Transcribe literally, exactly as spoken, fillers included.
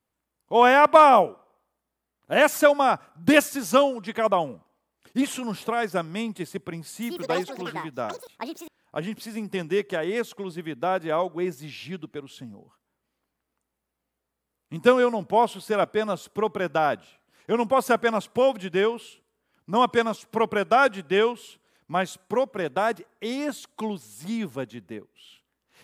ou é a Baal? Essa é uma decisão de cada um. Isso nos traz à mente esse princípio da exclusividade. A gente precisa entender que a exclusividade é algo exigido pelo Senhor. Então eu não posso ser apenas propriedade. Eu não posso ser apenas povo de Deus, não apenas propriedade de Deus, mas propriedade exclusiva de Deus.